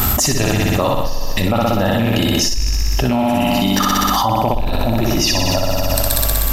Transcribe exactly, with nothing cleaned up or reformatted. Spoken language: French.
C'est avec Porte et Martina Hingis, tenante du titre, remporte la compétition.